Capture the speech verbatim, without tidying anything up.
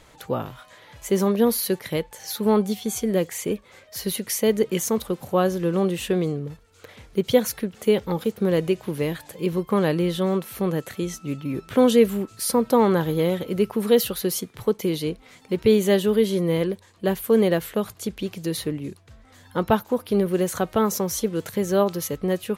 Ces ambiances secrètes, souvent difficiles d'accès, se succèdent et s'entrecroisent le long du cheminement. Les pierres sculptées en rythment la découverte, évoquant la légende fondatrice du lieu. Plongez-vous cent ans en arrière et découvrez sur ce site protégé les paysages originels, la faune et la flore typiques de ce lieu. Un parcours qui ne vous laissera pas insensible au trésor de cette nature